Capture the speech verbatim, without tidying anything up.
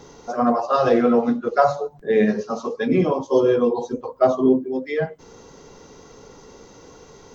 La semana pasada, debido al aumento de casos, eh, se han sostenido sobre los doscientos casos los últimos días.